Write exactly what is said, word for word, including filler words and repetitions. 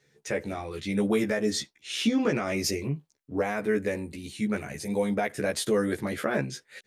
technology in a way that is humanizing rather than dehumanizing. Going back to that story with my friends,